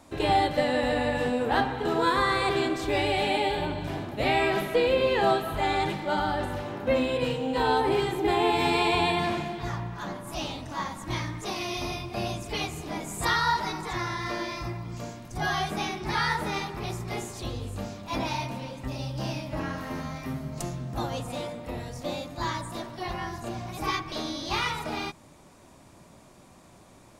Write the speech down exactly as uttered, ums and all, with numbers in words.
Together up the winding trail, there you'll see old Santa Claus reading all his mail. Up on Santa Claus Mountain, it's Christmas all the time. Toys and dolls and Christmas trees and everything in rhymes. Boys and girls with lots of girls, as happy as can.